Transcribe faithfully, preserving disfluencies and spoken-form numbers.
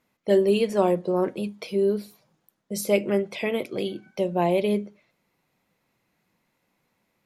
The leaves are bluntly toothed, segmentedly divided.